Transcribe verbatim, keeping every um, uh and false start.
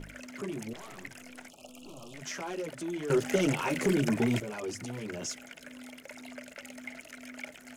pretty warm. Well, you try to do your thing. I couldn't even believe that I was doing this.